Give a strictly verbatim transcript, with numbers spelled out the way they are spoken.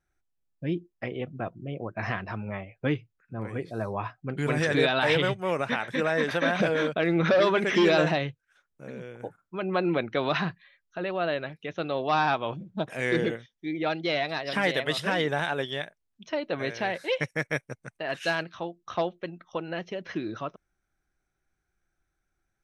เฮ้ยไอเอฟแบบไม่อดอาหารทำไงเฮ้ยเราเฮ้ยเฮ้ยอะไรวะมันคืออะมันไรคืออะไรไอ้ไม่ไม่หมดอาหารคืออะไรใช่ไหมเออมันเออเฮ้ยมันไม่เคยได้คือยินเลยอะไรเออมันมันเหมือนกับว่าเขาเรียกว่าอะไรนะเกสโนวาแบบ เอ คืออคือย้อนแย้งอ่ะย้อนใช่แย้แต่ไม่ใช่งว่าเฮ้ยนะอะไรเงี้ยใช่แต่เออ ไม่ใช่เอ๊ะแต่อาจารย์เขาเขาเป็นคนน่าเชื่อถือเขา